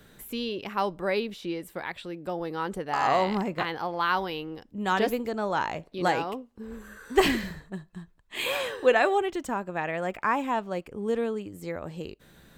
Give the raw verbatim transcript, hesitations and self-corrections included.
see how brave she is for actually going on to that. Oh my God. And allowing. Not just, even gonna lie. You like, know? When I wanted to talk about her, like I have like literally zero hate